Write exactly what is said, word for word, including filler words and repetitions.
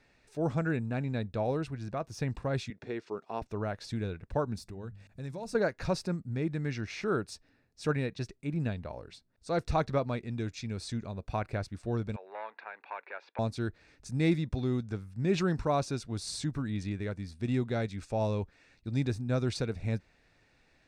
four hundred ninety-nine dollars, which is about the same price you'd pay for an off-the-rack suit at a department store. And they've also got custom made-to-measure shirts starting at just eighty-nine dollars. So I've talked about my Indochino suit on the podcast before. They've been a long-time podcast sponsor. It's navy blue. The measuring process was super easy. They got these video guides you follow. You'll need another set of hands.